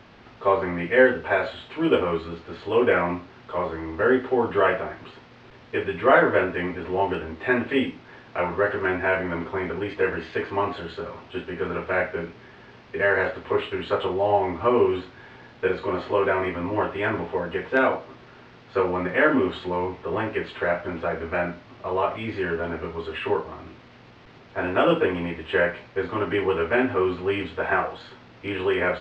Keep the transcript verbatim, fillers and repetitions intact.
causing the air that passes through the hoses to slow down, causing very poor dry times. If the dryer venting is longer than ten feet, I would recommend having them cleaned at least every six months or so, just because of the fact that the air has to push through such a long hose that it's going to slow down even more at the end before it gets out. So when the air moves slow, the lint gets trapped inside the vent a lot easier than if it was a short run. And another thing you need to check is going to be where the vent hose leaves the house. Usually you have